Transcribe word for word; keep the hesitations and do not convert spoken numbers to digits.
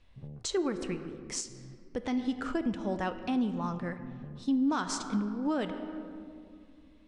Two or three weeks. But then he couldn't hold out any longer. He must and would.